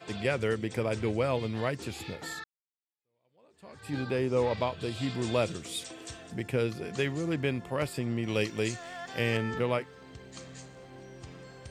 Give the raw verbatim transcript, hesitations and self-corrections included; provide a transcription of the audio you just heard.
together because I dwell in righteousness. I want to talk to you today, though, about the Hebrew letters, because they've really been pressing me lately, and they're like